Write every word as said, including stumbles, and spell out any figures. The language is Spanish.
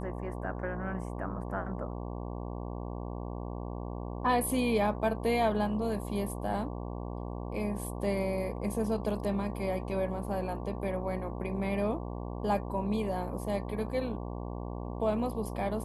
de fiesta, pero no necesitamos tanto. Ah, sí, aparte hablando de fiesta, este, ese es otro tema que hay que ver más adelante, pero bueno, primero la comida, o sea, creo que el- podemos buscar, o